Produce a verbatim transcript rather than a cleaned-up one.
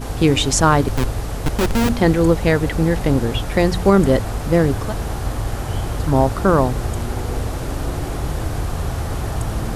Here she sighed, taking a tendril of hair between her fingers, transformed it, very clever, small curl.